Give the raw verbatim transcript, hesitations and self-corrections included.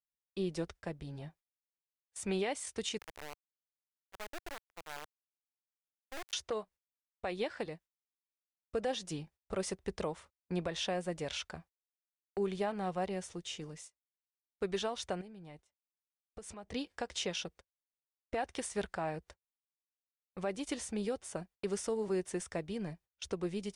и идет к кабине. Смеясь, стучит. Что? Поехали? Подожди, просит Петров, небольшая задержка. У Ульяны авария случилась. Побежал штаны менять. Посмотри, как чешет. Пятки сверкают. Водитель смеется и высовывается из кабины, чтобы видеть